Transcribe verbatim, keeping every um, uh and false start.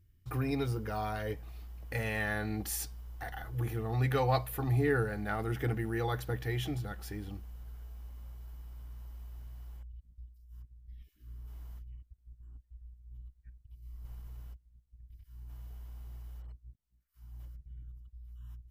Green is a guy, and we can only go up from here, and now there's going to be real expectations next season.